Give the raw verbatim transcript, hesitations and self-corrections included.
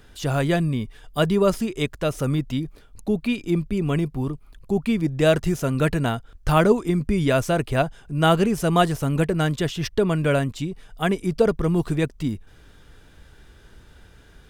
शाह यांनी आदिवासी एकता समिती, कुकी इंपी मणिपूर, कुकी विद्यार्थी संघटना, थाडौइंपी यासारख्या नागरी समाज संघटनांच्या शिष्टमंडळांची आणि इतर प्रमुख व्यक्ती